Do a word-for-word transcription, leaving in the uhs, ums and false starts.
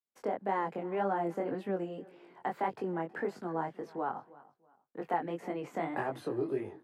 step back and realize that it was really affecting my personal life as well, if that makes any sense. Absolutely.